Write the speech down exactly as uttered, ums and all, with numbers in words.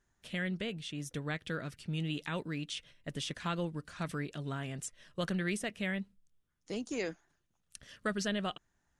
Karen Bigg. She's Director of Community Outreach at the Chicago Recovery Alliance. Welcome to Reset, Karen. Thank you. Representative